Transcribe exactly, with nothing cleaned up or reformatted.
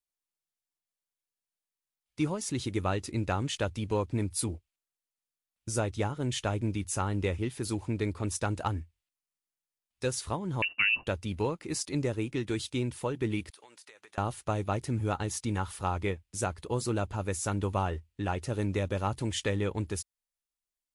Die häusliche Gewalt in Darmstadt-Dieburg nimmt zu. Seit Jahren steigen die Zahlen der Hilfesuchenden konstant an. Das Frauenhaus Stadt Dieburg ist in der Regel durchgehend voll belegt und der Bedarf bei weitem höher als die Nachfrage, sagt Ursula Paves-Sandoval, Leiterin der Beratungsstelle und des